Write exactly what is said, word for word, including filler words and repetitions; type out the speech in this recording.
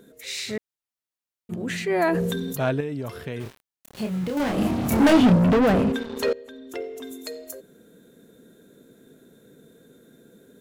是不是 بله یا خیر เห็นด้วยไม่เห็นด้วย